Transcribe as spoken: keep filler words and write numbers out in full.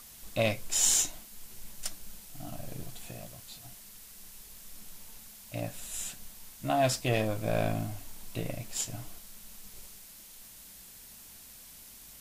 X. Ja, jag har gjort fel också. F. När jag skrev eh, dx, ja.